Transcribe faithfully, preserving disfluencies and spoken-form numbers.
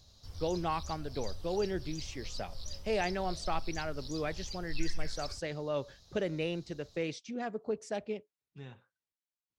Go knock on the door. Go introduce yourself. Hey, I know I'm stopping out of the blue. I just want to introduce myself, say hello, put a name to the face. Do you have a quick second? Yeah.